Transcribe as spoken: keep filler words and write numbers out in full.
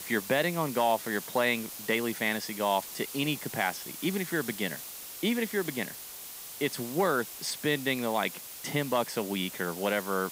if you're betting on golf or you're playing daily fantasy golf to any capacity, even if you're a beginner, even if you're a beginner, it's worth spending the like ten bucks a week or whatever